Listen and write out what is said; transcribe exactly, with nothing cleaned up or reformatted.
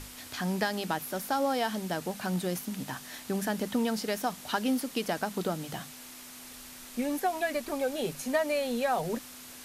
당당히 맞서 싸워야 한다고 강조했습니다. 용산 대통령실에서 곽인숙 기자가 보도합니다. 윤석열 대통령이 지난해에 이어